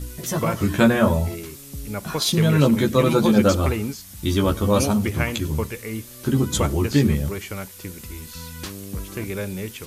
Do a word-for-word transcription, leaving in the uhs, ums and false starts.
정말 불편해요. 십 년을 넘게 떨어져 지내다가 이제 와 돌아와 사는 것도 웃기고, 그리고 저 올빼미예요.